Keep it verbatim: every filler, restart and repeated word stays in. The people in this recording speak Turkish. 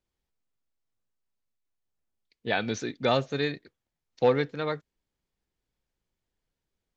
Yani mesela Galatasaray forvetine bak.